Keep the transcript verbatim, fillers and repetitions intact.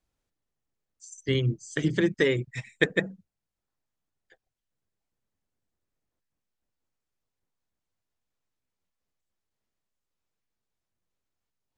Sim, sempre tem.